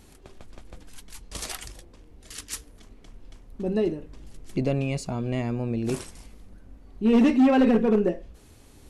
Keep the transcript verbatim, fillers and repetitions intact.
बंदा इधर इधर नहीं है, सामने एमो मिल गई। ये देख ये वाले घर पे बंदा है।